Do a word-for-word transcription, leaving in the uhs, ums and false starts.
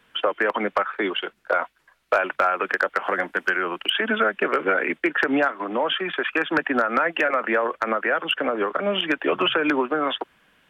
στα οποία έχουν υπαχθεί ουσιαστικά τα ΕΛΤΑ εδώ και κάποια χρόνια με την περίοδο του ΣΥΡΙΖΑ, και βέβαια υπήρξε μια γνώση σε σχέση με την ανάγκη αναδιά... αναδιάρθρωσης και αναδιοργάνωσης, γιατί όντως σε λίγους μήνες